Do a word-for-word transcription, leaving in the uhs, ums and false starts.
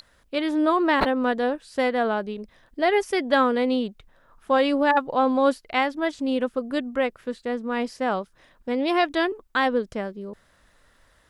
It is no matter, mother, said Aladdin. Let us sit down and eat, for you have almost as much need of a good breakfast as myself. When we have done, I will tell you.